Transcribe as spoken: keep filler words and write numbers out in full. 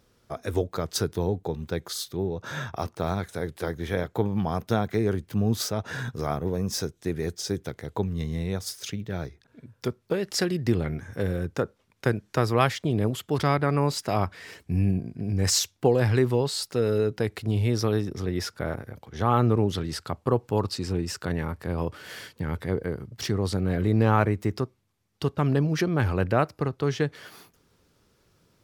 a evokace toho kontextu a tak, tak, takže jako máte nějaký rytmus a zároveň se ty věci tak jako mění a střídají. To, to je celý Dylan. Ta, ten, ta zvláštní neuspořádanost a nespolehlivost té knihy z hlediska jako žánru, z hlediska proporcí, z hlediska nějakého, nějaké přirozené linearity, to, to tam nemůžeme hledat, protože